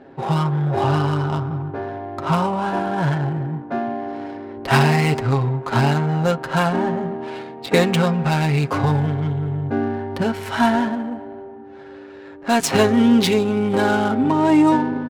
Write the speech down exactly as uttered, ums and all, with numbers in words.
黄花靠岸，抬头看了看千疮百孔的帆，它曾经那么勇